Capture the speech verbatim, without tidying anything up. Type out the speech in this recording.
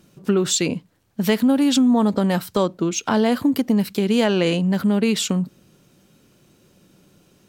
πλούσιοι δεν γνωρίζουν μόνο τον εαυτό τους, αλλά έχουν και την ευκαιρία, λέει, να γνωρίσουν